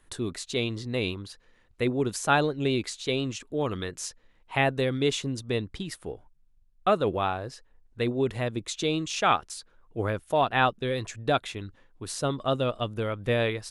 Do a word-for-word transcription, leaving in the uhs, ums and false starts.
to exchange names. They would have silently exchanged ornaments had their missions been peaceful. Otherwise, they would have exchanged shots or have fought out their introduction with some other of their various